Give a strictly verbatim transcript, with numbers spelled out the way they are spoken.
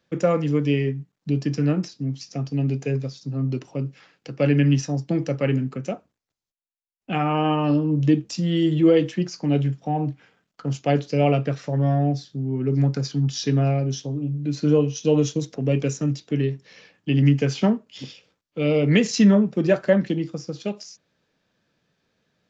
quota au niveau des, de tes tenants. Donc, si tu as un tenant de test versus un tenant de prod, tu n'as pas les mêmes licences, donc tu n'as pas les mêmes quotas. Euh, des petits U I tweaks qu'on a dû prendre, comme je parlais tout à l'heure, la performance ou l'augmentation de schéma, de, de, ce, genre, de ce genre de choses pour bypasser un petit peu les, les limitations. Euh, mais sinon, on peut dire quand même que Microsoft Search,